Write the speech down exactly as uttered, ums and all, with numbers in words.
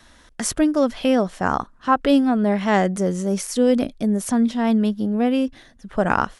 A sprinkle of hail fell, hopping on their heads as they stood in the sunshine making ready to put off.